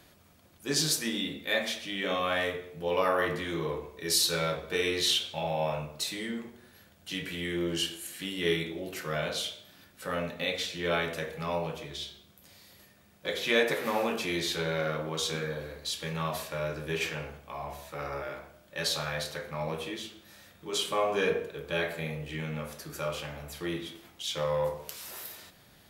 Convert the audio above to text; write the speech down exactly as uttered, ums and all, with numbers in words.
This is the X G I Volare Duo. It's uh, based on two G P Us V eight Ultras from X G I Technologies. X G I Technologies uh, was a spin-off uh, division of uh, S I S Technologies. It was founded back in June of two thousand three. So